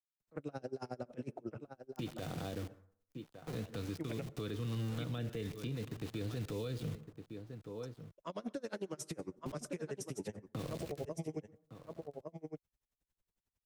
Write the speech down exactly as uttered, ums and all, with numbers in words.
la, la, la película. La, la... Sí, claro. Sí, claro. Entonces tú, bueno, tú eres un, un amante del cine, que te fijas en todo eso, que te fijas en todo eso. Amante de la animación, más que del cine.